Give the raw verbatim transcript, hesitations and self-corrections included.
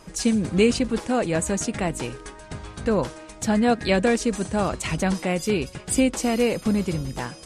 아침 네 시부터 여섯 시까지 또 저녁 여덟 시부터 자정까지 세 차례 보내드립니다.